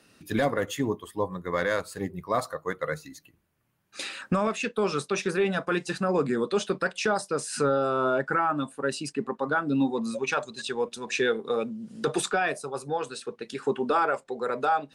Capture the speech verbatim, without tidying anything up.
учителя, врачи, вот условно говоря, средний класс какой-то российский. Ну а вообще тоже с точки зрения политтехнологии, вот то, что так часто с э, экранов российской пропаганды, ну вот звучат вот эти вот вообще, э, допускается возможность вот таких вот ударов по городам,